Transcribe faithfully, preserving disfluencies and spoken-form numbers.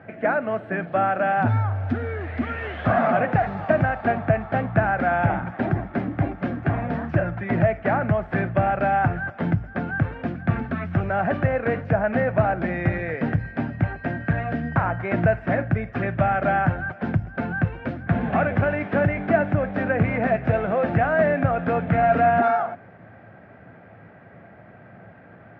क्या नौ से बारह अरे टन टना टन टन टन तारा चलती है क्या नौ से बारह सुना है तेरे चाहने वाले आगे दस है पीछे बारह और खड़ी खड़ी क्या सोच रही है चल हो जाए नौ दो ग्यारह।